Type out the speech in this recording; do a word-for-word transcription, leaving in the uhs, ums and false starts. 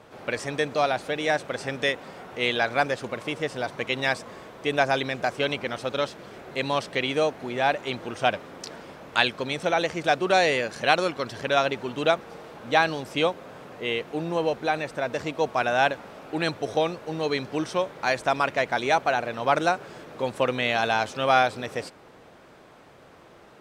Presente en todas las ferias, presente en las grandes superficies, en las pequeñas tiendas de alimentación y que nosotros hemos querido cuidar e impulsar. Al comienzo de la legislatura, eh, Gerardo, el consejero de Agricultura, ya anunció eh, un nuevo plan estratégico para dar un empujón, un nuevo impulso a esta marca de calidad, para renovarla conforme a las nuevas necesidades.